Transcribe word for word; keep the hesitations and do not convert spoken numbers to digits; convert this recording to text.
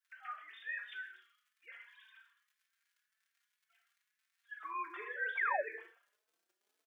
Obvious answer is yes. Who dare say?